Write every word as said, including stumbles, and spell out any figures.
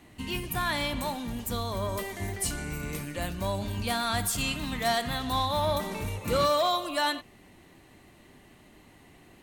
影在梦中，情人梦呀，情人梦，永远。